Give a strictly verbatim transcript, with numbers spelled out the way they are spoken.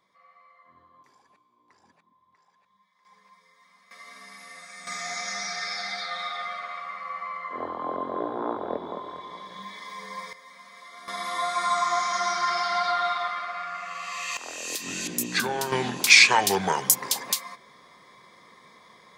Giant salamander.